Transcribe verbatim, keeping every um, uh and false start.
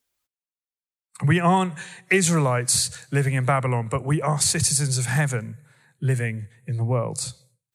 We aren't Israelites living in Babylon, but we are citizens of heaven living in the world.